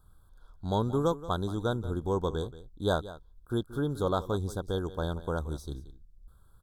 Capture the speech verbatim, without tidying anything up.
মণ্ডোৰক পানী যোগান ধৰিবৰ বাবে ইয়াক কৃত্ৰিম জলাশয় হিচাপে ৰূপায়ণ কৰা হৈছিল।